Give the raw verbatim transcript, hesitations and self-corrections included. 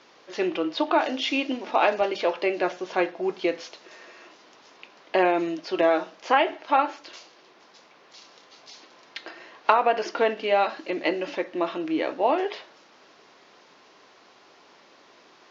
Zimt und Zucker entschieden, vor allem weil ich auch denke, dass das halt gut jetzt ähm, zu der Zeit passt. Aber das könnt ihr im Endeffekt machen, wie ihr wollt.